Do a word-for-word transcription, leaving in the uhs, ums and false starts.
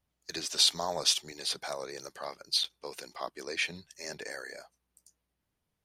It is the smallest municipality in the province, both in population and area.